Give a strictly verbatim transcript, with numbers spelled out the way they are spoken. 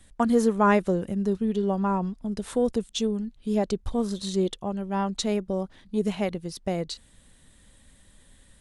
On his arrival in the Rue de l'Homme Armé on the fourth of June, he had deposited it on a round table near the head of his bed.